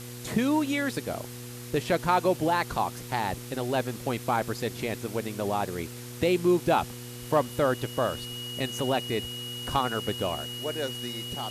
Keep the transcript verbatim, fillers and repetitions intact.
Two years ago, the Chicago Blackhawks had an eleven point five percent chance of winning the lottery. They moved up from third to first and selected Connor Bedard. What is the top